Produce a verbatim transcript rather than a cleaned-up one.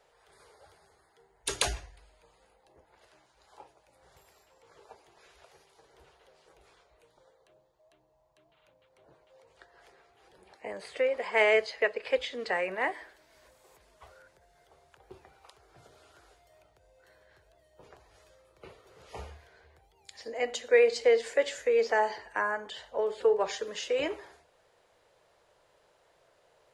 And straight ahead we have the kitchen diner. It's an integrated fridge, freezer and also washing machine.